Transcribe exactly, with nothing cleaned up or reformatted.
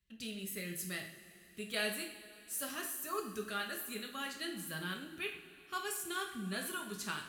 T V sales man تکیاز سہ سیود دکانس ینہٕ واجنین زنانن پیٹھ ہوسناک نظرو وچھان۔